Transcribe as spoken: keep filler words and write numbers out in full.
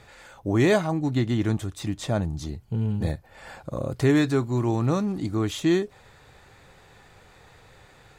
왜 한국에게 이런 조치를 취하는지. 음. 네. 어, 대외적으로는 이것이